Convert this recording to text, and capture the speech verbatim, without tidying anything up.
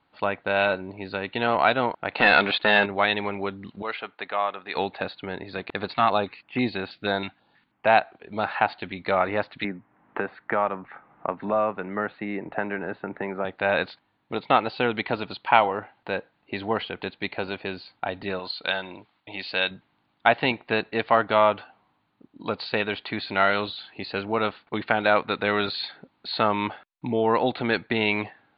like that, and he's like, you know, I don't, I can't understand why anyone would worship the God of the Old Testament. He's like, if it's not like Jesus, then that has to be God. He has to be this God of, of love and mercy and tenderness and things like that. It's, but it's not necessarily because of his power that he's worshipped. It's because of his ideals. And he said, I think that if our God, let's say there's two scenarios. He says, what if we found out that there was some more ultimate being